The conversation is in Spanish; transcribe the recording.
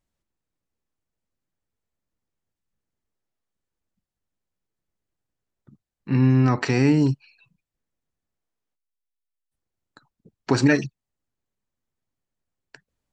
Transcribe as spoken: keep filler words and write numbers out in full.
Mm, ok, pues mira,